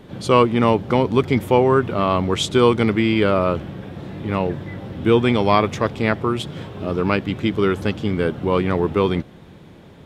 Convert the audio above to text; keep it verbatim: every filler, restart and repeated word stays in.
So, you know, go, looking forward, um, we're still going to be, uh, you know, building a lot of truck campers. Uh, there might be people that are thinking that, well, you know, we're building